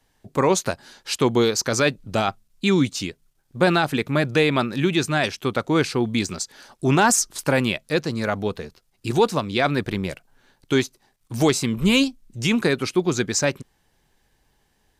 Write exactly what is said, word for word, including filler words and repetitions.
Просто, чтобы сказать «да» и уйти. Бен Аффлек, Мэтт Дэймон, люди знают, что такое шоу-бизнес. У нас в стране это не работает. И вот вам явный пример. То есть восемь дней Димка эту штуку записать